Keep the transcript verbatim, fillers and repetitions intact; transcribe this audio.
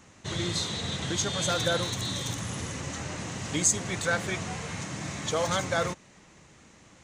police Vishwaprasad గారు, DCP traffic Chauhan గారు,